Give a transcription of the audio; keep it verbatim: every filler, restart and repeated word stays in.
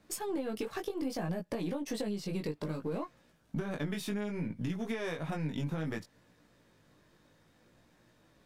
해상 내역이 확인되지 않았다 이런 주장이 제기됐더라고요. 네, 엠비씨는 미국의 한 인터넷 매체